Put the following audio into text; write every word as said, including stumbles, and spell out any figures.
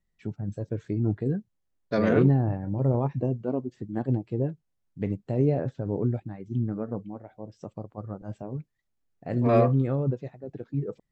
شوف هنسافر فين وكده. تمام. لقينا مرة واحدة ضربت في دماغنا كده، بنتريق، فبقول له احنا عايزين نجرب مرة حوار السفر بره ده سوا. قال لي يا اه. ابني اه ده في حاجات رخيصة،